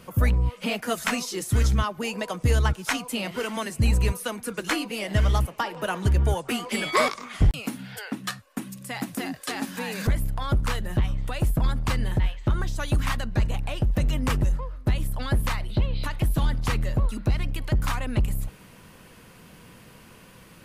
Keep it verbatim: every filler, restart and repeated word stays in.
Free handcuffs, leashes, switch my wig, make him feel like he cheating. Put him on his knees, give him something to believe in. Never lost a fight, but I'm looking for a beat in the book. Tap, tap, tap, wrist on glitter, waist on thinner. I'ma show you how to bag an eight-figure nigga. Face on zaddy, pockets on jigger. You better get the card and make it.